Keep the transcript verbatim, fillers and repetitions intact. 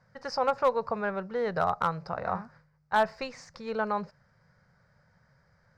Lite sådana frågor kommer det väl bli idag, antar jag. Ja. Är fisk, gillar någon